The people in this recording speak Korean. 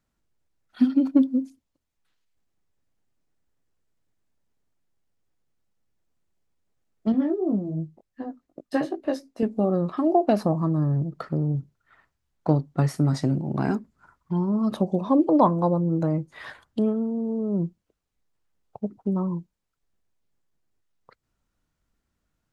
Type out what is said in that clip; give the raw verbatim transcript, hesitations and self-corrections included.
음, 재즈 페스티벌은 한국에서 하는 그것 말씀하시는 건가요? 아, 저거 한 번도 안 가봤는데. 음, 그렇구나.